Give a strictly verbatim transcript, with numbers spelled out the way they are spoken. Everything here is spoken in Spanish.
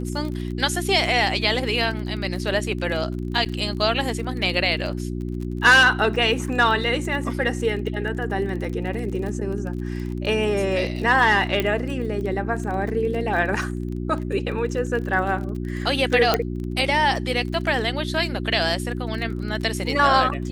son, no sé si eh, ya les digan en Venezuela así, pero aquí en Ecuador les decimos negreros. Ah, ok, no, le dicen así, pero sí entiendo totalmente, aquí en Argentina se usa. Eh, sí. Nada, era horrible, yo la pasaba horrible, la verdad, odié mucho ese trabajo. Oye, pero, pero ¿era directo para el Language Learning? No creo, debe ser como una, una tercerizadora. No,